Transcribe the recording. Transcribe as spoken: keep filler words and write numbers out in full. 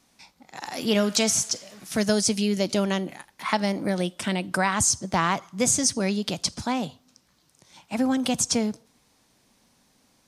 Uh, you know, just for those of you that don't un- haven't really kind of grasped that, this is where you get to play. Everyone gets to